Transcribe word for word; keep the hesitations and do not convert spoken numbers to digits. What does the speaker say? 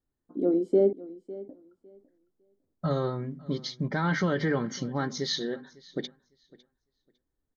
有一些有一些有一些。嗯，你你刚刚说的这种情况，其实我觉